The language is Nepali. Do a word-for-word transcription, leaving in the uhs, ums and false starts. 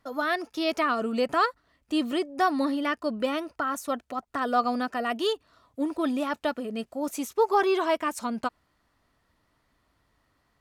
नरावान केटाहरूले त ती वृद्ध महिलाको ब्याङ्क पासवर्ड पत्ता लगाउनका लागि उनको ल्यापटप हेर्ने कोसिस पो गरिरहेका छन् त।